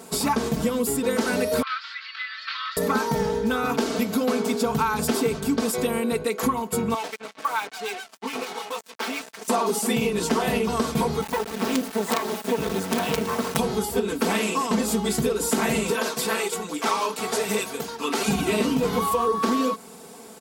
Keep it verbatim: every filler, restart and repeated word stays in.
Shot, you don't see that around the car spot. Nah, then go and get your eyes checked. You been staring at that chrome too long in the project. We never busted deep, cause all we're seeing is rain. Hoping for relief, cause all we're feeling is pain. Hope is feeling vain, misery still the same. That'll change when we all get to heaven. Believe that. We looking for a real